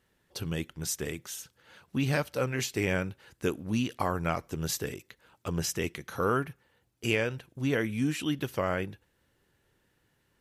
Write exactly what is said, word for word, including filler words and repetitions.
to make mistakes, we have to understand that we are not the mistake. A mistake occurred, and we are usually defined